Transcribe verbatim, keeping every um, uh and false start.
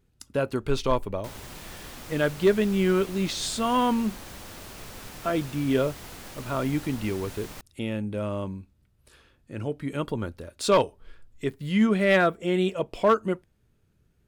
that they're pissed off about. And I've given you at least some idea of how you can deal with it, and um, and hope you implement that. So if you have any apartment